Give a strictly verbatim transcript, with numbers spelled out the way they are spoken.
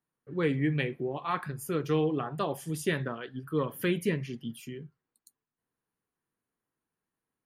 位于美国阿肯色州兰道夫县的一个非建制地区。